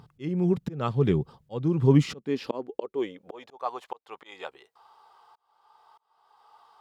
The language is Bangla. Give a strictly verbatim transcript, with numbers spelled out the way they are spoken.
এই মুহূর্তে না হলেও অদূর ভবিষ্যতে সব অটোই বৈধ কাগজপত্র পেয়ে যাবে।